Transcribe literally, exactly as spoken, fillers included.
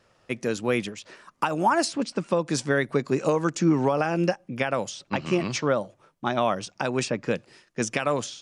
make those wagers. I want to switch the focus very quickly over to Roland Garros. Mm-hmm. I can't trill my R's. I wish I could, because Garros